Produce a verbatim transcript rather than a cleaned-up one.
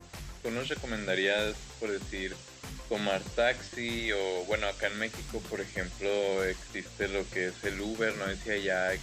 ¿tú nos recomendarías, por decir, tomar taxi? O bueno, acá en México, por ejemplo, existe lo que es el Uber, no sé si allá